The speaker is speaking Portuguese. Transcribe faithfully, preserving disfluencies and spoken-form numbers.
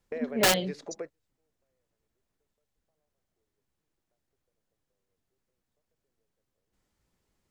É, Vanessa, desculpa.